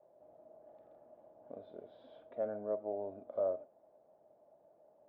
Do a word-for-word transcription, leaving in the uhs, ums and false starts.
What's this? Canon Rebel uh,